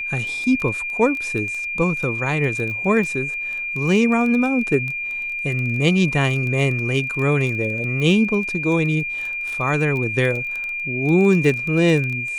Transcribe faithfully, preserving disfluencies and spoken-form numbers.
A heap of corpses, both of riders and horses, lay round the mountain, and many dying men lay groaning there, unable to go any farther with their wounded limbs.